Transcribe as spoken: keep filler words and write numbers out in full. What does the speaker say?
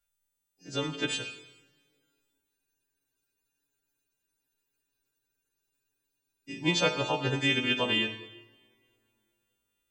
إذا ما بتبشر مين شكل حب الهندية البريطانية؟